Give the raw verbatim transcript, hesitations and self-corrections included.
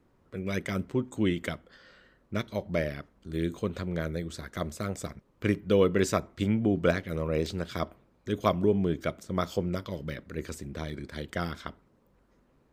เป็นรายการพูดคุยกับนักออกแบบหรือคนทำงานในอุตสาหกรรมสร้างสรรค์ผลิตโดยบริษัท Pink Blue Black and Orange นะครับด้วยความร่วมมือกับสมาคมนักออกแบบเรขสินไทยหรือไทก้าครับ